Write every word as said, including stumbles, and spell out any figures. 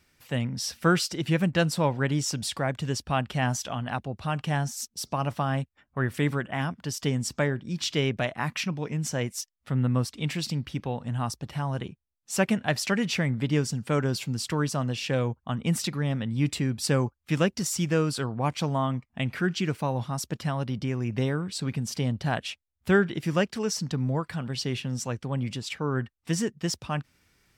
things. First, if you haven't done so already, subscribe to this podcast on Apple Podcasts, Spotify, or your favorite app to stay inspired each day by actionable insights from the most interesting people in hospitality. Second, I've started sharing videos and photos from the stories on this show on Instagram and YouTube, so if you'd like to see those or watch along, I encourage you to follow Hospitality Daily there so we can stay in touch. Third, if you'd like to listen to more conversations like the one you just heard, visit this podcast